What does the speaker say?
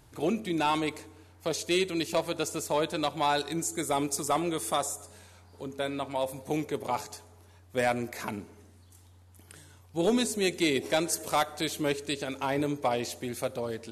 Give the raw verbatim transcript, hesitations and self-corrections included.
Grunddynamik versteht. Und ich hoffe, dass das heute nochmal insgesamt zusammengefasst und dann nochmal auf den Punkt gebracht werden kann. Worum es mir geht, ganz praktisch möchte ich an einem Beispiel verdeutlichen.